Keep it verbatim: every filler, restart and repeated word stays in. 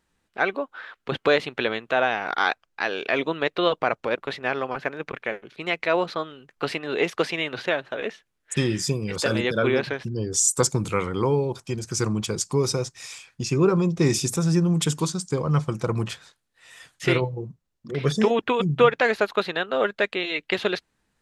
algo, pues puedes implementar a- a- al- algún método para poder cocinarlo más grande, porque al fin y al cabo son cocina, es cocina industrial, ¿sabes? Sí, sí, o Está sea, medio literalmente curioso esto. tienes, estás contra el reloj, tienes que hacer muchas cosas y seguramente si estás haciendo muchas cosas te van a faltar muchas. Sí. Pero, pues sí, ¿Tú, tú, tú ahorita que estás cocinando, ahorita qué, qué sueles?